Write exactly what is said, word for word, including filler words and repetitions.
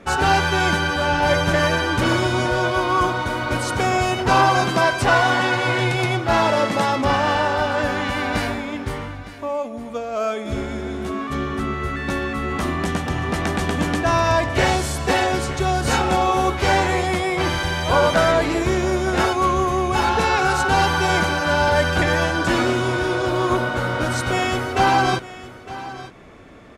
There's nothing I can do but spend all of my time out of my mind over you. And I guess there's just no getting over you. And there's nothing I can do but spend all of